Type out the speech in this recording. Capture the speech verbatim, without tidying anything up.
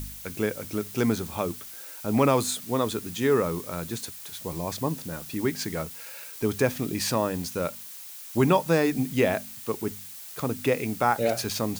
a, gl a gl glimmers of hope. And when I was when I was at the Giro uh, just to, just well last month now, a few weeks ago, there was definitely signs that we're not there yet, but we're kind of getting back yeah. to some